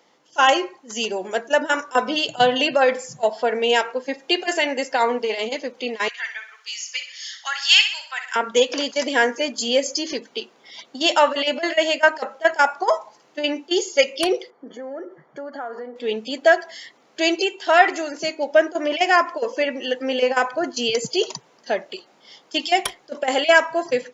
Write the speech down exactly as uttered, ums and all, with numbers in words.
Five zero मतलब हम अभी अर्ली बर्ड्स ऑफर में आपको फिफ्टी परसेंट डिस्काउंट दे रहे हैं फिफ्टी नाइन हंड्रेड रुपीज पे। और ये कूपन आप देख लीजिए ध्यान से, जीएसटी फिफ्टी, ये अवेलेबल रहेगा कब तक आपको, twenty second June two thousand twenty तक। ट्वेंटी थर्ड जून से कूपन तो मिलेगा आपको, फिर मिलेगा आपको जीएसटी थर्टी, ठीक है। तो पहले आपको फिफ्टी